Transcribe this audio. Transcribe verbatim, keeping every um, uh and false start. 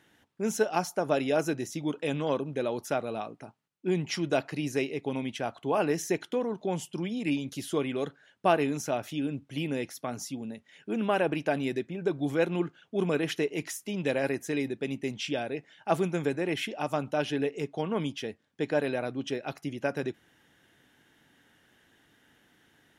Însă asta variază desigur enorm de la o țară la alta. În ciuda crizei economice actuale, sectorul construirii închisorilor pare însă a fi în plină expansiune. În Marea Britanie, de pildă, guvernul urmărește extinderea rețelei de penitenciare, având în vedere și avantajele economice pe care le-ar aduce activitatea de